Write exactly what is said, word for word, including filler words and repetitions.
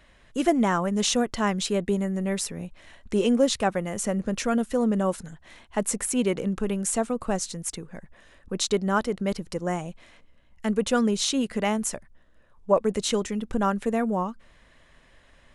Even now, in the short time she had been in the nursery, the English governess and Matrona Filimonovna had succeeded in putting several questions to her, which did not admit of delay, and which only she could answer. What were the children to put on for their walk?